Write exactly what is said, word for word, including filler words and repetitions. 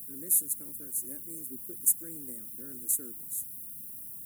In a missions conference, that means we put the screen down during the service.